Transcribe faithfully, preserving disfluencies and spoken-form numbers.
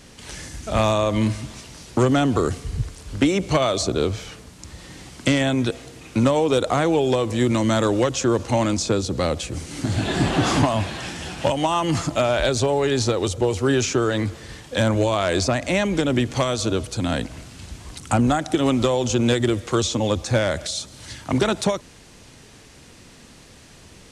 Um, remember, be positive and know that I will love you no matter what your opponent says about you. well, well, Mom, uh, as always, that was both reassuring and wise. I am going to be positive tonight. I'm not going to indulge in negative personal attacks. I'm going to talk